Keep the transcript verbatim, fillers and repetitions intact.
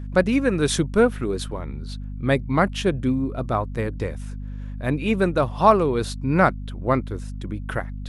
But even the superfluous ones make much ado about their death, and even the hollowest nut wanteth to be cracked.